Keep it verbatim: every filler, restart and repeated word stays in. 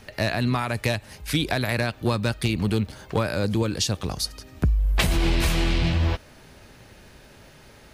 المعركة في العراق وباقي مدن ودول الشرق الأوسط.